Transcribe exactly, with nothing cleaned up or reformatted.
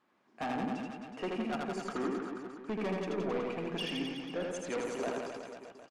and, taking up the screw, began to awaken the sheep that still slept.